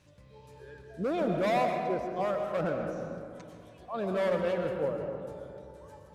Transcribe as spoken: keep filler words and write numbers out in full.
Me and golf just aren't friends. I don't even know what I'm aiming for.